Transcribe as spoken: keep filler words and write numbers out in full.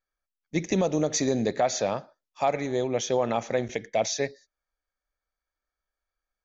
Víctima d'un accident de caça, Harry veu la seva nafra infectar-se